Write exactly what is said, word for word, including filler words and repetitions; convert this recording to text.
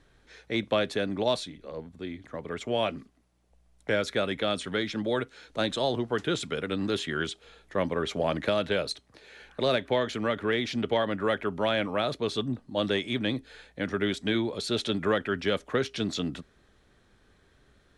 eight by ten glossy of the trumpeter swan. Cass County Conservation Board thanks all who participated in this year's Trumpeter Swan contest. Atlantic Parks and Recreation Department Director Brian Rasmussen Monday evening introduced new Assistant Director Jeff Christensen to